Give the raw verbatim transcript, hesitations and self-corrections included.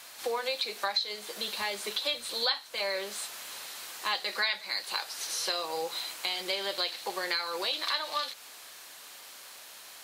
four new toothbrushes because the kids left theirs at their grandparents' house. So, and they live like over an hour away, and I don't want